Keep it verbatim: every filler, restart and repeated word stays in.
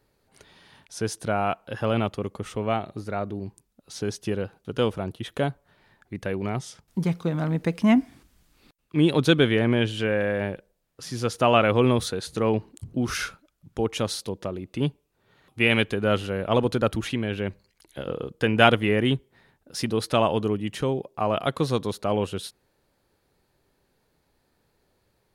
Sestra Helena Torkošová z rádu sestier svätého Františka. Vítaj u nás. Ďakujem veľmi pekne. My od sebe vieme, že si sa stala rehoľnou sestrou už počas totality. Vieme teda, že, alebo teda tušíme, že ten dar viery si dostala od rodičov, ale ako sa to stalo, že